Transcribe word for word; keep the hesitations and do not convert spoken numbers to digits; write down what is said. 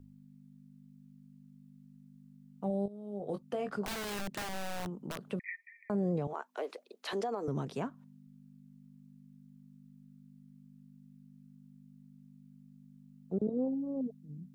어 어때? 그거는 좀 막 좀 한 영화 아 이제 잔잔한 음악이야? 오.